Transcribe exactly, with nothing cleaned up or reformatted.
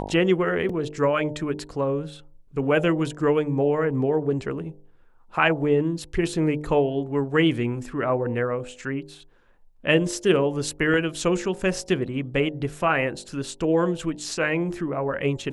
January was drawing to its close. The weather was growing more and more winterly. High winds, piercingly cold, were raving through our narrow streets. And still the spirit of social festivity bade defiance to the storms which sang through our ancient